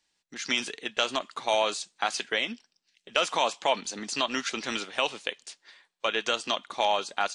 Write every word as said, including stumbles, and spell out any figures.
which means it does not cause acid rain. It does cause problems. I mean, it's not neutral in terms of health effect, but it does not cause acid